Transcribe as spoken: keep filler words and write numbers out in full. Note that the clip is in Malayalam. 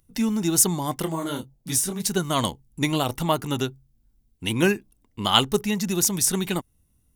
ഇരുപത്തിയൊന്ന് ദിവസം മാത്രമാണ് വിശ്രമിച്ചതെന്നാണോ നിങ്ങൾ അർത്ഥമാക്കുന്നത്? നിങ്ങൾ നാൽപ്പത്തിയഞ്ച് ദിവസം വിശ്രമിക്കണം.